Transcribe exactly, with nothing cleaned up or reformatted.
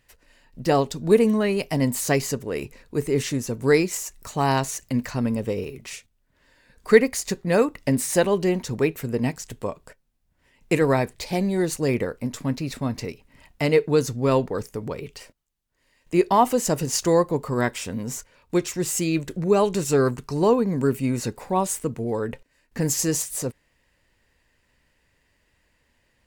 dealt wittingly and incisively with issues of race, class, and coming of age. Critics took note and settled in to wait for the next book. It arrived ten years later in twenty twenty, and it was well worth the wait. The Office of Historical Corrections, which received well-deserved glowing reviews across the board, consists of